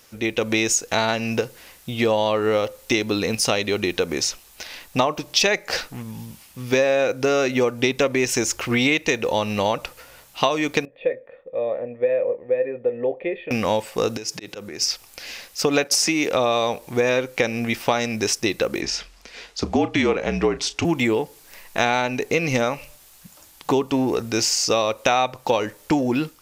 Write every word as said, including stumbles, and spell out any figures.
database and your uh, table inside your database. Now to check whether your database is created or not, how you can check uh, and where where is the location of uh, this database. So let's see uh, where can we find this database. So go to your Android Studio, and in here go to this uh, tab called Tool,